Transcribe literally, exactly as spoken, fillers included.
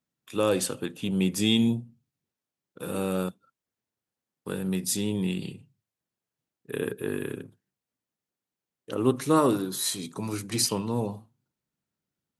Là, il s'appelle qui? Medine. Euh, ouais, Medine et, euh, euh, il y a l'autre là, euh, c'est- comment j'oublie son nom?